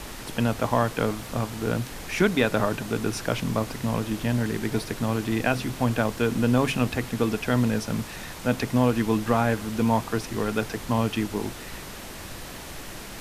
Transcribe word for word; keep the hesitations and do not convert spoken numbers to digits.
it's been at the heart of, of the, should be at the heart of the discussion about technology generally, because technology, as you point out, the, the notion of technical determinism, that technology will drive democracy or that technology will